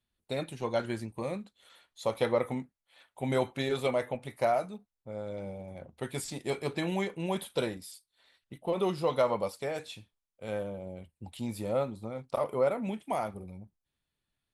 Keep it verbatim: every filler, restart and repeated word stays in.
tento jogar de vez em quando, só que agora com com o meu peso é mais complicado, é, porque assim, eu, eu tenho um, um oito três, e quando eu jogava basquete, é, com quinze anos, né, tal, eu era muito magro, né?